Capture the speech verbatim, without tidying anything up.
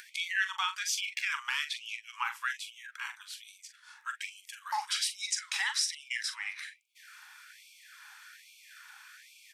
You hearing about this? You can't imagine you, my friends, you hear Packers fees redeemed to right. Oh, just eat some K F C this week.